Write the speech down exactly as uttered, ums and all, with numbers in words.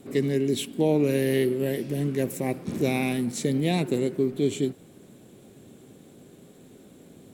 Che nelle scuole venga fatta insegnata la cultura scientifica.